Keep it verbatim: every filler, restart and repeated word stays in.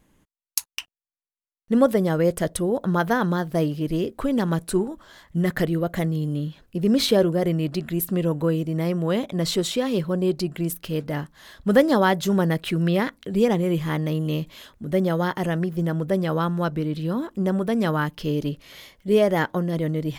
Nĩ mũthenya wetatũ, mathaa ma thaa igĩrĩ, kwĩna matu na kariũa kanini. Ithimi cia rugarĩ nĩ degrees mĩrongo ĩrĩ na ĩmwe, nacio cia heho nĩ degrees kenda. Mũthenya wa Juma na Kiumia, rĩera nĩ rĩhanaine. Mũthenya wa Aramithi na mũthenya wa mwambĩrĩrio na mũthenya wa kerĩ, rĩera onarĩo nĩ rĩhanaine.